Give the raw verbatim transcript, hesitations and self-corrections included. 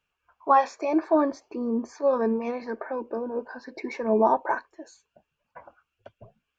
While Stanford's Dean Sullivan managed a pro bono constitutional law practice.